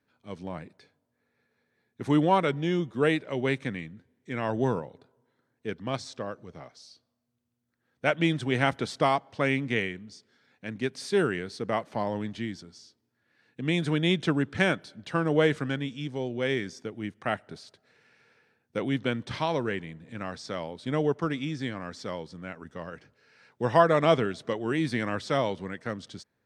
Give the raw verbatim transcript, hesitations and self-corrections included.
of light. If we want a new great awakening in our world, it must start with us. That means we have to stop playing games and get serious about following Jesus. It means we need to repent and turn away from any evil ways that we've practiced, that we've been tolerating in ourselves. You know, we're pretty easy on ourselves in that regard. We're hard on others, but we're easy on ourselves when it comes to